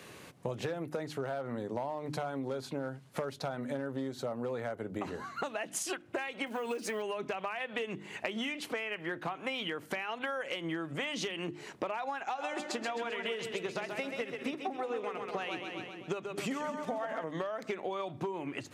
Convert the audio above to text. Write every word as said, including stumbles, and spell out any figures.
Well, Jim, thanks for having me. Long-time listener, first-time interview, so I'm really happy to be here. That's, thank you for listening for a long time. I have been a huge fan of your company, your founder, and your vision, but I want others to know what it is, because I think that if people really want to play the pure part of American oil boom, it's